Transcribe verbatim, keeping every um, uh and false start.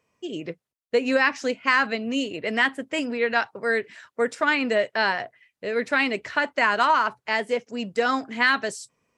need, that you actually have a need. And that's the thing. We are not, we're, we're trying to, uh, we're trying to cut that off as if we don't have a